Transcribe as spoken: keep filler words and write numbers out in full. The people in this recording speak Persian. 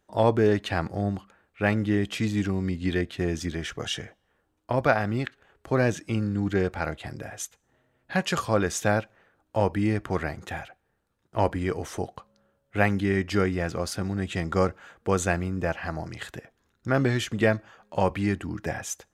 آب کم عمق رنگ چیزی رو میگیره که زیرش باشه. آب عمیق پر از این نور پراکنده است. هرچه خالصتر، آبی پررنگتر. آبی افق. رنگ جایی از آسمونه که انگار با زمین در هم آمیخته. من بهش میگم آبی دوردست.